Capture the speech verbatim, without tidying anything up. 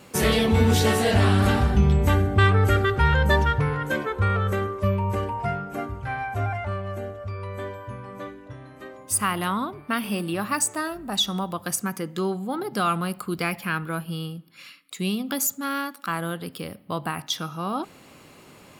سلام، من هلیا هستم و شما با قسمت دوم دارمای کودک همراهین. توی این قسمت قراره که با بچه ها